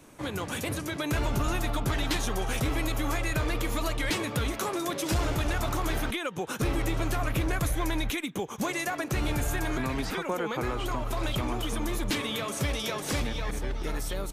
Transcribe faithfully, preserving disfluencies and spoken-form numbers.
Into it, but never political, pretty visual. Even if you hate it, I'll make you feel like you're in it though. You call me what you want, but never call me forgettable. Leave you deep in thought, I can never swim in the kiddie pool. Waited, I've been thinking the cinema is beautiful. Man, I don't know if I'll make movies and music videos, videos, videos. Yeah, the sales